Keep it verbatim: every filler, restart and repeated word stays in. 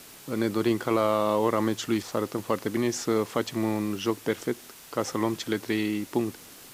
ne dorim ca la ora meciului să arătăm foarte bine, să facem un joc perfect ca să luăm cele trei puncte.